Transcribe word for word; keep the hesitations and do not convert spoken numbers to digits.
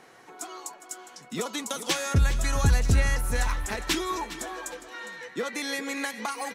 ياضي انت صغير لا كبير ولا شاسع هتشوف ياضي اللي منك باعوا